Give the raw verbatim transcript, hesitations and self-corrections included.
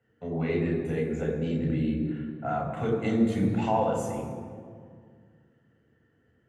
weighted things that need to be uh, put into policy.